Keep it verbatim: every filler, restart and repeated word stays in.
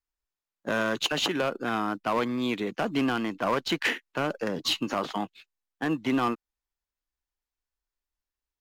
chashila tawani re ta dinane tawachik ta chinsa song and dinal